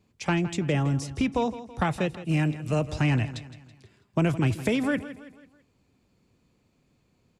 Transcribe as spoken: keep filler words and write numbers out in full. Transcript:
trying to balance people, profit, and the planet. One of my favorite